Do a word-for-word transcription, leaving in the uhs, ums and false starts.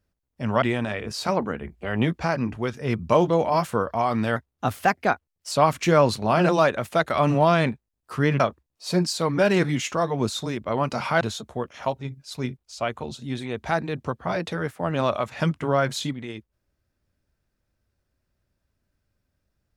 And RightDNA is celebrating their new patent with a BOGO offer on their Affeka Softgel's Line-A-Light Affeka Unwind. Created up. Since so many of you struggle with sleep, I want to highly support healthy sleep cycles using a patented proprietary formula of hemp-derived C B D